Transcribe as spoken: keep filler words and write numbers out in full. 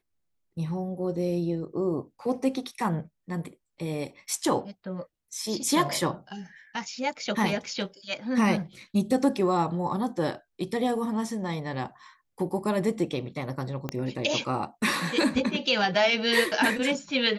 日本語で言う公的機関、なんて、えー市え長、っと、市、市市役長、所、あ、あ、市役所、は区い、役所系。うんはうい、ん。に行った時は、もうあなた、イタリア語話せないなら、ここから出てけみたいな感じのこと言われたりとえ、か、で、出てけはだいぶアグレッシブ